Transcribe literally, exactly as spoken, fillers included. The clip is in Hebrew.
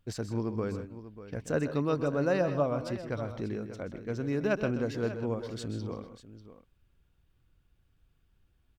וסגרו רבוינו. כי הצדיק אומר, גם עליי עבר עד שהתקרבתי להיות צדיק. אז אני יודע את המידה של הגבורה של השם יזברך.